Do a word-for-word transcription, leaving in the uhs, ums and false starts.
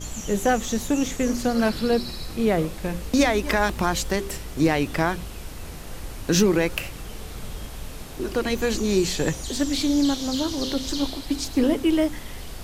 Zawsze sól święcona, chleb i jajka. Jajka, pasztet, jajka, żurek. No to najważniejsze. Żeby się nie marnowało, to trzeba kupić tyle, ile